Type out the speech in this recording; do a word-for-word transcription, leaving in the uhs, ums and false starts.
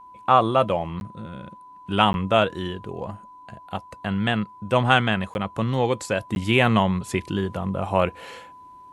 alla de eh, landar i då att en män- de här människorna på något sätt genom sitt lidande har